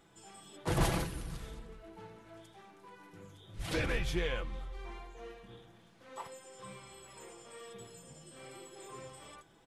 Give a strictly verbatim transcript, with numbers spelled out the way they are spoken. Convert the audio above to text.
Finish him!